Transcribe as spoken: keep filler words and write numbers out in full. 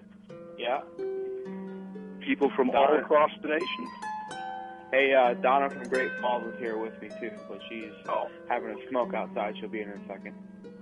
Yeah. People from Donna, all across the nation. Hey, uh, Donna from Great Falls is here with me, too, but she's oh. having a smoke outside. She'll be in in a second.